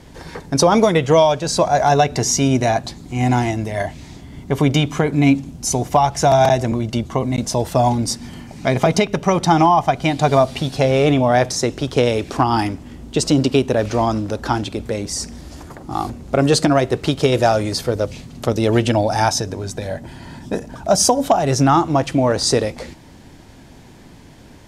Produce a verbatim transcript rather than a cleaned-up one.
And so I'm going to draw, just so I, I like to see that anion there. If we deprotonate sulfoxides and we deprotonate sulfones, right? If I take the proton off, I can't talk about pKa anymore. I have to say pKa prime, just to indicate that I've drawn the conjugate base. Um, but I'm just going to write the pK values for the for the original acid that was there. A sulfide is not much more acidic